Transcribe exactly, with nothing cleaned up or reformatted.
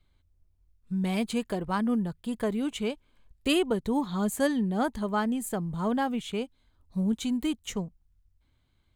મેં જે કરવાનું નક્કી કર્યું છે તે બધું હાંસલ ન થવાની સંભાવના વિશે હું ચિંતિત છું.